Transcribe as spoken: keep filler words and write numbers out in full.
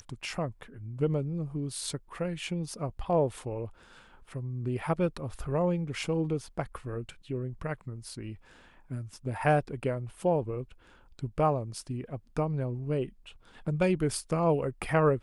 the trunk in women whose secretions are powerful from the habit of throwing the shoulders backward during pregnancy and the head again forward to balance the abdominal weight, and they bestow a carrot